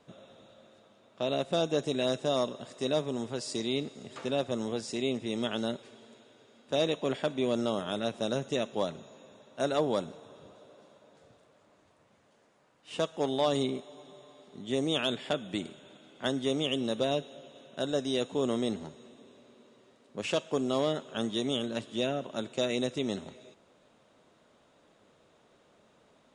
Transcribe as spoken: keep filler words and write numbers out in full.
قال: أفادت الآثار اختلاف المفسرين اختلاف المفسرين في معنى فارق الحب والنوى على ثلاثة أقوال. الأول: شق الله جميع الحب عن جميع النبات الذي يكون منه، وشق النوى عن جميع الأشجار الكائنة منه.